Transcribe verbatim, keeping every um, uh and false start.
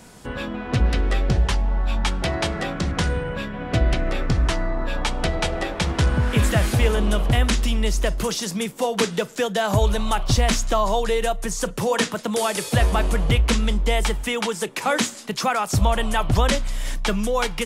Of emptiness that pushes me forward to fill that hole in my chest. I'll hold it up and support it, but the more I deflect my predicament as if it was a curse to try to outsmart and outrun it, the more it gets